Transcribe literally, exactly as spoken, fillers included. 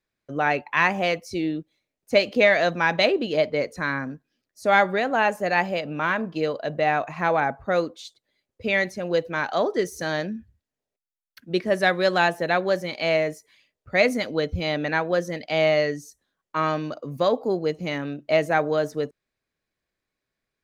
Like I had to take care of my baby at that time. So I realized that I had mom guilt about how I approached parenting with my oldest son, because I realized that I wasn't as present with him and I wasn't as um, vocal with him as I was with